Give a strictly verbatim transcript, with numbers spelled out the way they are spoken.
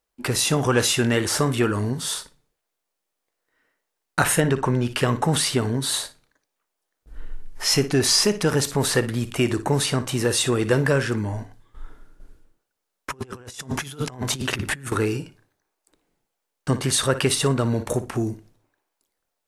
Communication relationnelle sans violence, afin de communiquer en conscience, c'est de cette responsabilité de conscientisation et d'engagement pour des relations plus authentiques et plus vraies dont il sera question dans mon propos